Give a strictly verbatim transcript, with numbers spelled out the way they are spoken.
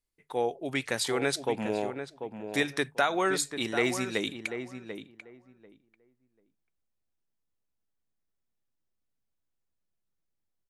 con ubicaciones como Tilted Towers y Lazy Lake.